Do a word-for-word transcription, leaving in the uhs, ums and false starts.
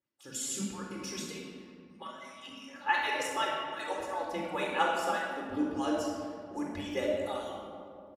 They're super interesting. My, I guess my, my overall takeaway outside of the blue bloods would be that um,